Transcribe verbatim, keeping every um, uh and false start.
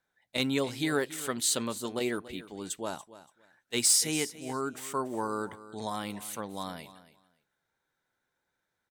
And you'll hear it from some of the later people as well. They say it word for word, line for line.